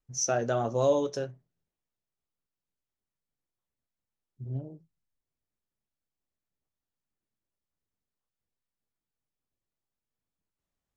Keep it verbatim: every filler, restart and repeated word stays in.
Sai, dá uma volta. Uhum.